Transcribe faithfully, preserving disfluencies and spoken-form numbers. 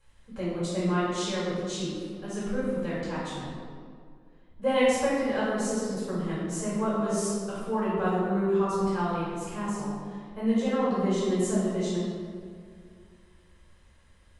thing which they might share with the chief, as a proof of their attachment. They expected other assistance from him, save what was afforded by the rude hospitality of his castle, and the general division and subdivision